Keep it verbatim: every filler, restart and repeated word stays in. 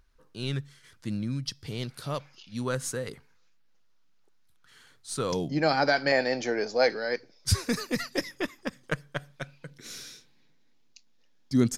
in the New Japan Cup U S A. So you know how that man injured his leg, right? Doing